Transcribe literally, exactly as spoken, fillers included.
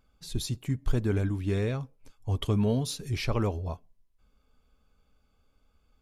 se situe près de la Louvière, entre Mons et Charleroi.